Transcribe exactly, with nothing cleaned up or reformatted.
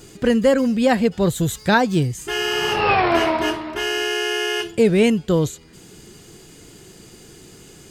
emprender un viaje por sus calles, eventos,